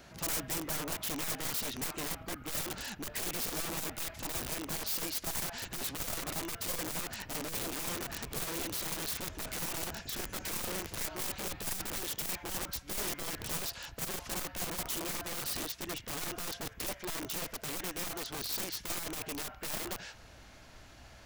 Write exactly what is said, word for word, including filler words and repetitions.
vanuit Bimba, watching now Darcy's marking up good ground. McCready's a long way back from him, Darcy Star, who's well over on the turn now, and running home, down inside is Swift McCartney, Swift McCartney in fact making it down to his track, now it's very, very close. The whole followed by watching now Darcy's finished behind us with Teflon Jeff at the head of the others with C Star making up ground.